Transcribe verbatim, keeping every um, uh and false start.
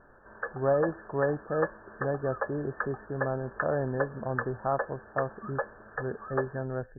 raised greatest legacy is his humanitarianism on behalf of Southeast Asian refugees.